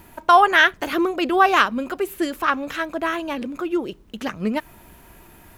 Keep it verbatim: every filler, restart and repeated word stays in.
โต้นะแต่ถ้ามึงไปด้วยอ่ะมึงก็ไปซื้อฟาร์มข้างๆก็ได้ไงแล้วมึงก็อยู่อีกอีกหลังนึงอ่ะ